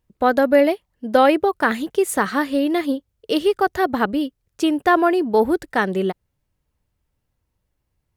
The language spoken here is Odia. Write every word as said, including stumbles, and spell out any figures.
ପଦବେଳେ ଦଇବ କାହିଁକି ସାହା ହେଇନାହିଁ, ଏହି କଥା ଭାବି ଚିନ୍ତାମଣି ବହୁତ କାନ୍ଦିଲା ।